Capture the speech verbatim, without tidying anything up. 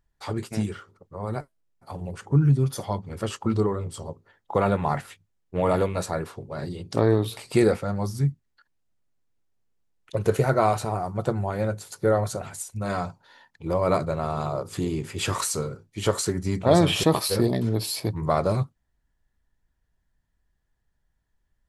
صحابي مم. كتير. اه لا، هم مش كل دول صحاب، ما ينفعش كل دول اقول عليهم صحاب، كل عليهم معارفي، وأقول عليهم ناس عارفهم يعني، ايوه صح. كده فاهم قصدي؟ انت في حاجة عس- عامة معينة تفتكرها مثلا حاسس انها اللي هو لا ده انا في في شخص في شخص جديد اه مثلا الشخص اكتشفت يعني بس. من بعدها؟